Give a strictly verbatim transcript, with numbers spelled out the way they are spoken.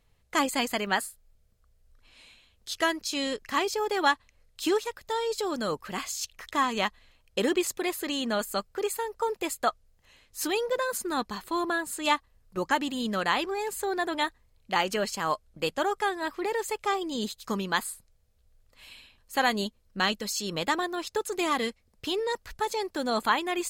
開催されます。期間中、会場ではきゅうひゃくたい以上のクラシックカーやエルビス・プレスリーのそっくりさんコンテスト、スイングダンスのパフォーマンスやロカビリーのライブ演奏などが来場者をレトロ感あふれる世界に引き込みます。さらに毎年目玉の一つであるピンナップパジェントのファイナリスト